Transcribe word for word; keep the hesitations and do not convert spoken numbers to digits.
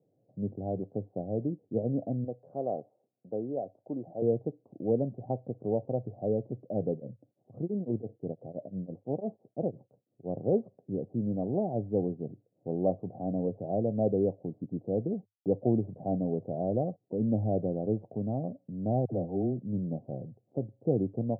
مثل هذه القصة هذه، يعني أنك خلاص ضيعت كل حياتك ولم تحقق الوفرة في حياتك أبدا. خليني أذكرك على أن الفرص رزق، والرزق يأتي من الله عز وجل. والله سبحانه وتعالى ماذا يقول في كتابه؟ يقول سبحانه وتعالى: وإن هذا لرزقنا ما له من نفاد. فبالتالي كما